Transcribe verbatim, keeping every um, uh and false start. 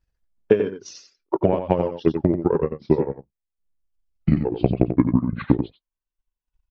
it's quite high up to the corporate, so you know, sometimes a bit of really stressed.